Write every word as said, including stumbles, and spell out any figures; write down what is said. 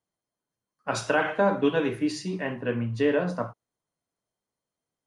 Es tracta d'un edifici entre mitgeres de planta rectangular.